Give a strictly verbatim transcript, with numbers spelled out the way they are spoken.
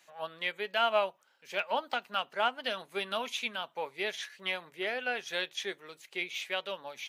on nie wydawał, że on tak naprawdę wynosi na powierzchnię wiele rzeczy w ludzkiej świadomości.